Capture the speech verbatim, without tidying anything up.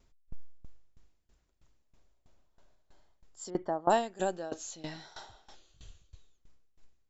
цветовая градация